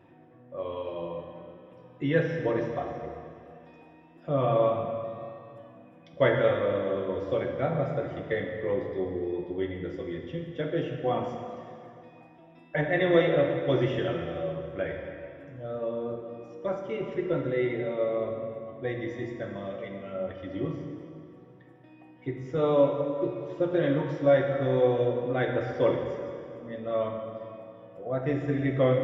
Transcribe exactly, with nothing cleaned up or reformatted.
Uh, yes, Boris Pastor. Uh, quite a solid grandmaster. He came close to, to winning the Soviet championship once. And anyway, a positional uh, play. Uh, Spassky frequently uh, played this system uh, in uh, his youth. It's, uh, it certainly looks like uh, like a solid system. I mean, uh, what is really going